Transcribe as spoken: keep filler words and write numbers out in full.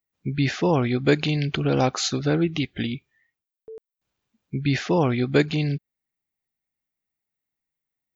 Before you begin to relax very deeply, before you begin